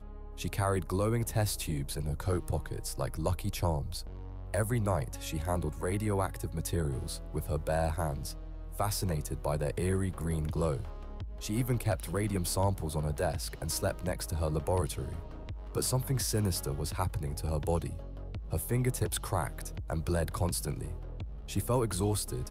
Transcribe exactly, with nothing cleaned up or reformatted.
She carried glowing test tubes in her coat pockets like Lucky Charms. Every night, she handled radioactive materials with her bare hands, fascinated by their eerie green glow. She even kept radium samples on her desk and slept next to her laboratory. But something sinister was happening to her body. Her fingertips cracked and bled constantly. She felt exhausted